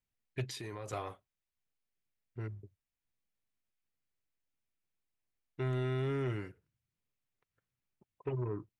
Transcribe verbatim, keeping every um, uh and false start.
그치, 맞아. 음, 음, 그러면,